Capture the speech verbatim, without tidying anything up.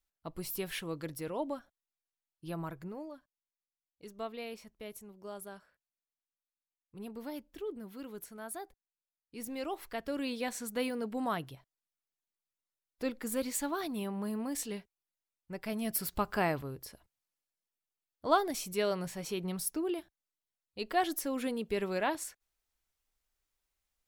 опустевшего гардероба. Я моргнула, избавляясь от пятен в глазах. Мне бывает трудно вырваться назад из миров, которые я создаю на бумаге. Только за рисованием мои мысли наконец успокаиваются. Лана сидела на соседнем стуле и, кажется, уже не первый раз